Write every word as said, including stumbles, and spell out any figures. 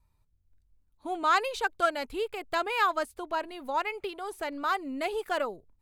હું માની શકતો નથી કે તમે આ વસ્તુ પરની વોરંટીનું સન્માન નહીં કરો.